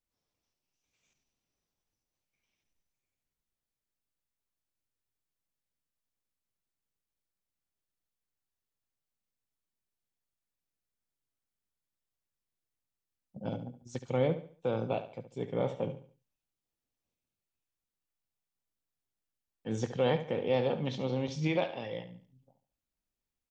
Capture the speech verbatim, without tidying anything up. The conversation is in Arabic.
آه، ذكريات، آه، لا كانت ذكريات حلوة. الذكريات كان يعني لا، مش مش مش دي لا يعني.